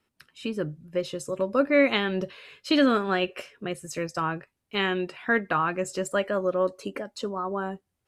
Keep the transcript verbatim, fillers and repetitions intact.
she's a vicious little booger, and she doesn't like my sister's dog. And her dog is just like a little Tika Chihuahua.